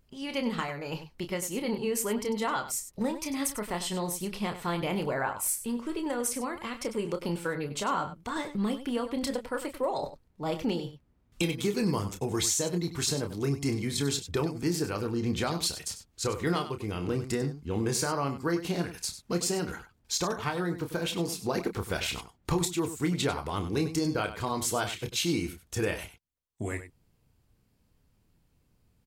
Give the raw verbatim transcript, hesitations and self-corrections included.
You didn't hire me because you didn't use LinkedIn Jobs. LinkedIn has professionals you can't find anywhere else, including those who aren't actively looking for a new job, but might be open to the perfect role, like me. In a given month, over seventy percent of LinkedIn users don't visit other leading job sites. So if you're not looking on LinkedIn, you'll miss out on great candidates, like Sandra. Start hiring professionals like a professional. Post your free job on linkedin dot com slash achieve today. Wait.